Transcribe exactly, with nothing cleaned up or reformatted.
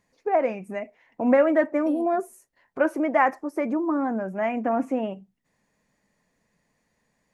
diferentes, né? O meu ainda tem Sim. algumas proximidades por ser de humanas, né? Então, assim,